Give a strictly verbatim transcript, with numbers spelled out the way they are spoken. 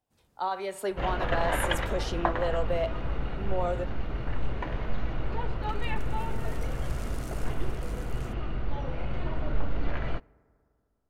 Obviously, one of us is pushing a little bit more than...